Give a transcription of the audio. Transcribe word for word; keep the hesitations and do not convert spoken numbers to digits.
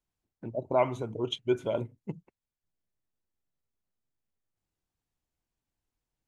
انت اكتر عامل سندوتش بيض فعلا.